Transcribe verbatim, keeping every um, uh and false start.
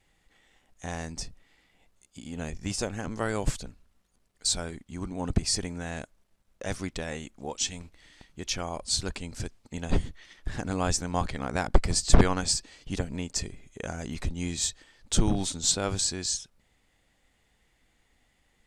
And, you know, these don't happen very often. So you wouldn't want to be sitting there every day watching your charts, looking for, you know, analysing the market like that, because to be honest, you don't need to. Uh, you can use tools and services